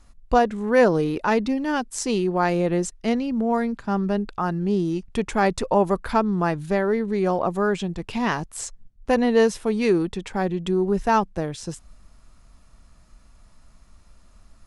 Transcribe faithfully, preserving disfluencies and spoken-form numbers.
But really, I do not see why it is any more incumbent on me to try to overcome my very real aversion to cats than it is for you to try to do without their society.